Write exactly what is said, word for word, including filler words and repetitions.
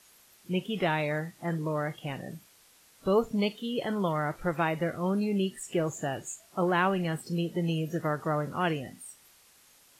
Nikki Dyer, and Laura Cannon. Both Nikki and Laura provide their own unique skill sets, allowing us to meet the needs of our growing audience.